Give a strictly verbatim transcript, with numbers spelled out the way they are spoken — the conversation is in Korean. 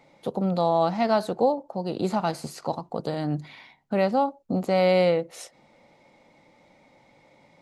조금 더 해가지고 거기 이사 갈 수 있을 것 같거든. 그래서 이제